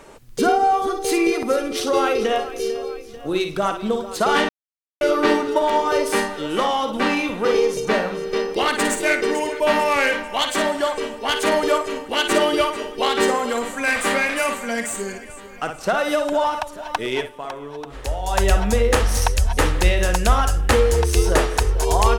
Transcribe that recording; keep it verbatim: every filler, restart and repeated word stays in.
Don't even try that. We got no time. Rude boys, Lord, we raise them. What is that, rude boy? Watch on your, watch on your, watch on your, watch on your flex when you're flexing. I tell you what, if a rude boy I miss, you better not diss or